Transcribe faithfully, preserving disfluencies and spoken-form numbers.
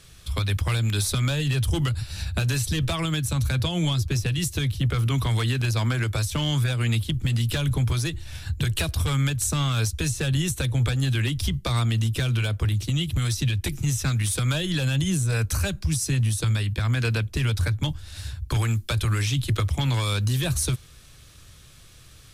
Des problèmes de sommeil, des troubles décelés par le médecin traitant ou un spécialiste qui peuvent donc envoyer désormais le patient vers une équipe médicale composée de quatre médecins spécialistes accompagnés de l'équipe paramédicale de la polyclinique mais aussi de techniciens du sommeil. L'analyse très poussée du sommeil permet d'adapter le traitement pour une pathologie qui peut prendre diverses